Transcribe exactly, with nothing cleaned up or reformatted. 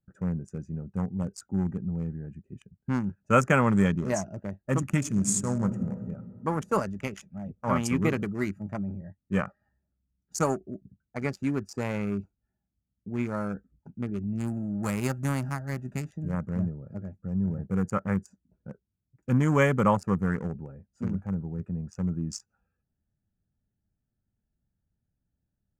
twenty that says, you know, don't let school get in the way of your education. Hmm. So that's kind of one of the ideas. Yeah, okay. Education but, is so much more, yeah. But we're still education, right? Oh, I mean, absolutely. You get a degree from coming here. Yeah. So I guess you would say we are maybe a new way of doing higher education? Yeah, brand yeah. new way. Okay. Brand new way. But it's a, it's a new way, but also a very old way. So mm-hmm. we're kind of awakening some of these